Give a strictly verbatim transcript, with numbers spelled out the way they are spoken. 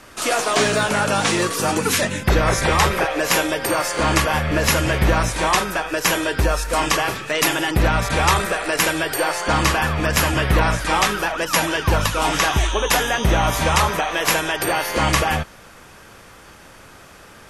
Just come back, me say me just come back, me say me just come back, me say me just come back. Pay them and just come back, me say me just come back, me say me just come back, me say me just come back. When me tell them just come back, me say me just come back.